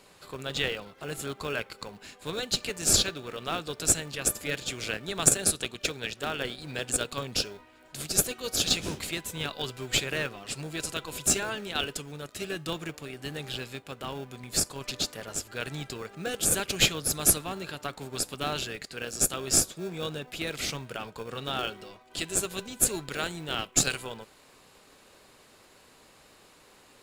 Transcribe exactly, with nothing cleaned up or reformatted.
Taką nadzieją, ale tylko lekką. W momencie, kiedy zszedł Ronaldo, to sędzia stwierdził, że nie ma sensu tego ciągnąć dalej i mecz zakończył. dwudziestego trzeciego kwietnia odbył się rewanż. Mówię to tak oficjalnie, ale to był na tyle dobry pojedynek, że wypadałoby mi wskoczyć teraz w garnitur. Mecz zaczął się od zmasowanych ataków gospodarzy, które zostały stłumione pierwszą bramką Ronaldo. Kiedy zawodnicy ubrani na czerwono